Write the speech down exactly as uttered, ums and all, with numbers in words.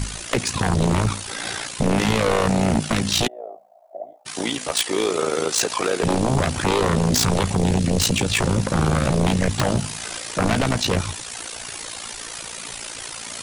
extraordinaire, mais euh, inquiet. Oui, parce que euh, cette relève est nouveau. Après, euh, ça veut dire qu'on est d'une situation, euh, on est du temps, on a de la matière.